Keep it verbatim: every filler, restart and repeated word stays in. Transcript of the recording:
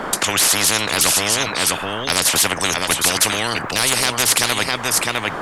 postseason as a whole, as a whole, and that's specifically with Baltimore. Now you have this kind of a have this kind of a